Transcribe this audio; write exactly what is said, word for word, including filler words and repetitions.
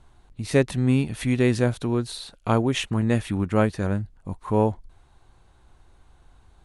He said to me a few days afterwards, "I wish my nephew would write, Ellen, or call."